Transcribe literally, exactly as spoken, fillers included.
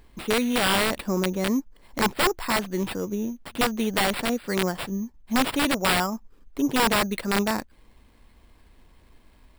here ye are at home again, and so it has been, Sylvie, to give thee thy ciphering lesson. And he stayed a while, thinking I'd be coming back.